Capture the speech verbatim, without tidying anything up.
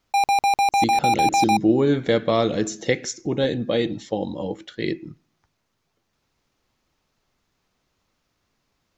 Sie kann als Symbol, verbal als Text oder in beiden Formen auftreten.